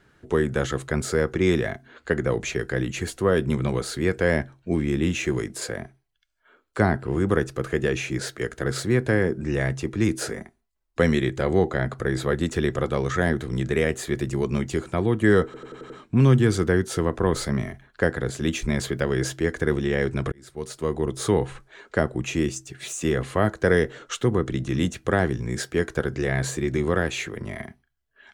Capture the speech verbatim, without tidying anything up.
И даже в конце апреля, когда общее количество дневного света увеличивается. Как выбрать подходящий спектр света для теплицы? По мере того, как производители продолжают внедрять светодиодную технологию, многие задаются вопросами, как различные световые спектры влияют на производство огурцов, как учесть все факторы, чтобы определить правильный спектр для среды выращивания.